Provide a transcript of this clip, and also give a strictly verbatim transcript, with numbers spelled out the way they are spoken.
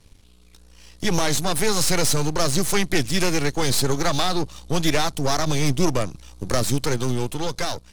E mais uma vez a seleção do Brasil foi impedida de reconhecer o gramado onde irá atuar amanhã em Durban. O Brasil treinou em outro local